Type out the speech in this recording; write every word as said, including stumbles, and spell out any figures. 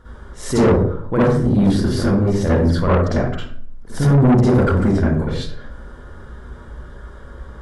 Still, what is the use of so many stones worked out, so many difficulties vanquished?